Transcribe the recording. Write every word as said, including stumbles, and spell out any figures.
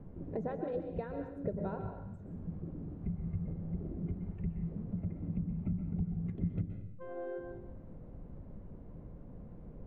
Es hat mir echt gar nichts gebracht.